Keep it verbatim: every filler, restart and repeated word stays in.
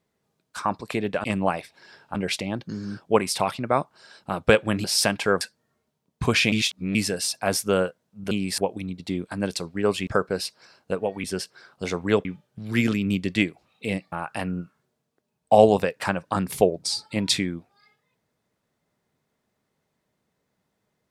complicated in life understand mm-hmm. what he's talking about. Uh, but when he's center of pushing Jesus as the, the what we need to do, and that it's a real G purpose, that what we Jesus, there's a real we really need to do, in, uh, and all of it kind of unfolds into